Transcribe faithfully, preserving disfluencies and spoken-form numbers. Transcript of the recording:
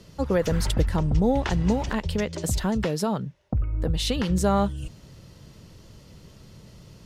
algorithms to become more and more accurate as time goes on. The machines are